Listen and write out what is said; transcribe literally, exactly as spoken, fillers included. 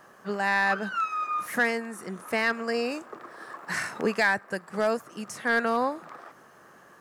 Lab friends and family. We got the Growth Eternal